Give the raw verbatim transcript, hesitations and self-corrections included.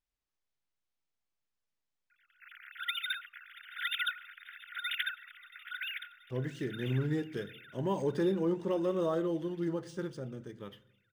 Tabii ki memnuniyetle. Ama otelin oyun kurallarına dair olduğunu duymak isterim senden tekrar.